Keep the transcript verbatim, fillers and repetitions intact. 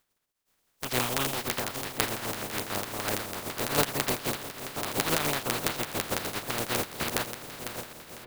যে মূল মুভিটা আছে, তেলুগু মুভি বা মালায়ালাম মুভি, এগুলো যদি দেখি, আহ, ওগুলো আমি আসলে বেশি প্রিফার করি। এখানে যে থ্রিলার